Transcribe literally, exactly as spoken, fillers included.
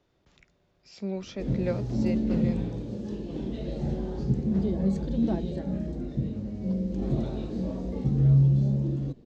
слушать лед зеппелин. Айскрим, да, нельзя.